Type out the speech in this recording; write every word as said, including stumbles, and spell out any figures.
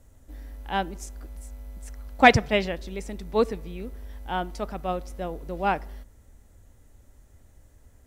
Um, it's, it's quite a pleasure to listen to both of you um, talk about the, the work.